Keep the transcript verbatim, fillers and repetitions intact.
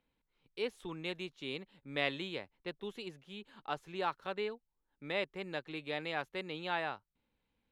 एह् सुन्ने दी चेन मैली ऐ ते तुस इसगी असली आखा दे ओ? में इत्थै नकली गैह्‌नें आस्तै नेईं आया!